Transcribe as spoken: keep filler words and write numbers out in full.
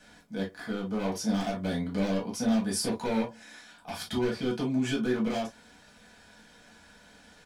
jak byla oceněna Airbank, byla oceněna vysoko a v tuhle chvíli to může být dobrá